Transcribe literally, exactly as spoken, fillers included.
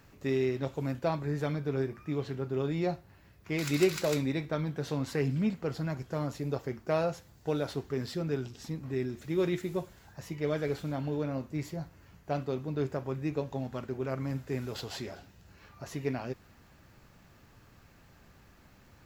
Este, nos comentaban precisamente los directivos el otro día que directa o indirectamente son seis mil personas que estaban siendo afectadas por la suspensión del, del frigorífico, así que vaya que es una muy buena noticia, tanto desde el punto de vista político como particularmente en lo social. Así que nada.